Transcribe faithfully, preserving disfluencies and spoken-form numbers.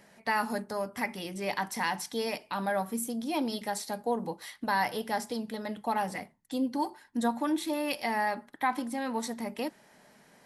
একটা হয়তো থাকে যে আচ্ছা আজকে আমার অফিসে গিয়ে আমি এই কাজটা করব বা এই কাজটা ইমপ্লিমেন্ট করা যায়, কিন্তু যখন সে ট্রাফিক জ্যামে বসে থাকে